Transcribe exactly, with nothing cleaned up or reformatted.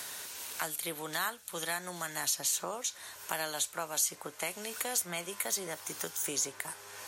El tribunal podrà nomenar assessors per a les proves psicotècniques, mèdiques i d'aptitud física.